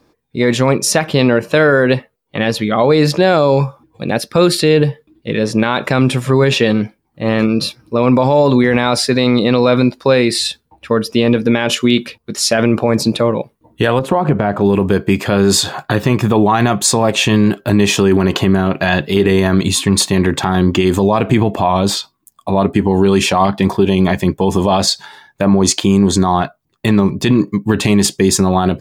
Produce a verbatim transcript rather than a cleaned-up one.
you're joint second or third. And as we always know, when that's posted, it does not come to fruition. And lo and behold, we are now sitting in eleventh place towards the end of the match week with seven points in total. Yeah, let's rock it back a little bit, because I think the lineup selection initially when it came out at eight a.m. Eastern Standard Time gave a lot of people pause. A lot of people really shocked, including I think both of us, that Moise Kean was not in the didn't retain his space in the lineup